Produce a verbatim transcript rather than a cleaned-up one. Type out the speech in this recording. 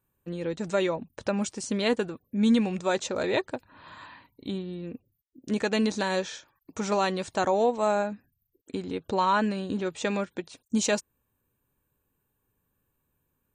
планировать вдвоем, потому что семья — это минимум два человека, и никогда не знаешь пожелания второго или планы, или вообще, может быть, несчастный.